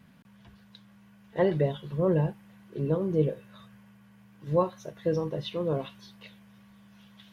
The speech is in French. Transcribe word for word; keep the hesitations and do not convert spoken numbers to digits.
Albert Branlat est l'un des leurs, voir sa présentation dans l'article.